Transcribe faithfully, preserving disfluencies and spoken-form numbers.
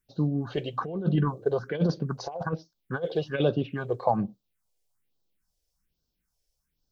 du für die Kohle, die du, für das Geld, das du bezahlt hast, wirklich relativ viel bekommen.